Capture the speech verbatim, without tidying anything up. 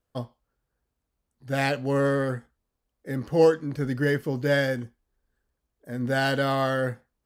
that were important to the Grateful Dead and that are